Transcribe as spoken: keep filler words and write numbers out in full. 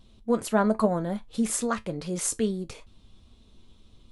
Once round the corner, he slackened his speed.